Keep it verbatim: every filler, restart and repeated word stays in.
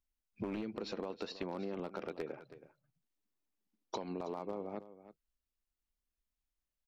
Volien preservar el testimoni en la carretera. Com la lava va